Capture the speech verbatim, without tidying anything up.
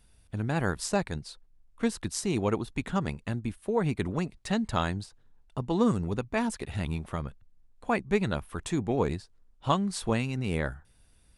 In a matter of seconds, Chris could see what it was becoming, and before he could wink ten times, a balloon with a basket hanging from it, quite big enough for two boys, hung swaying in the air.